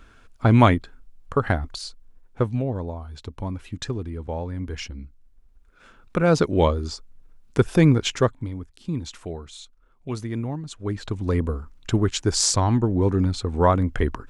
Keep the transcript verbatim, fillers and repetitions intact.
I might, perhaps, have moralized upon the futility of all ambition. But as it was, the thing that struck me with keenest force was the enormous waste of labor to which this somber wilderness of rotting paper